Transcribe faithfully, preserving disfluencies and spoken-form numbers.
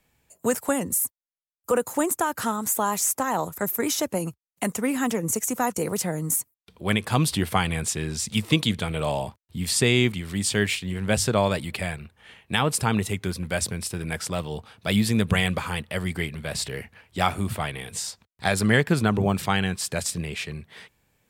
with Quince. Go to quince.com slash style for free shipping and three sixty-five day returns. When it comes to your finances, you think you've done it all. You've saved, you've researched, and you've invested all that you can. Now it's time to take those investments to the next level by using the brand behind every great investor, Yahoo Finance. As America's number one finance destination,